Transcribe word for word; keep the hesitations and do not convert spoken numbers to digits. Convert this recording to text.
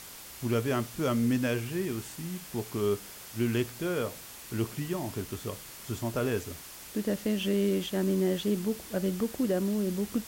vous l'avez un peu aménagé aussi pour que le lecteur, le client en quelque sorte, se sente à l'aise. Tout à fait, j'ai, j'ai aménagé beaucoup, avec beaucoup d'amour et beaucoup de